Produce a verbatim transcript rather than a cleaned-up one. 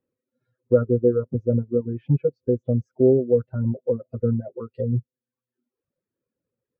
Rather, they represented relationships based on school, wartime, or other networking.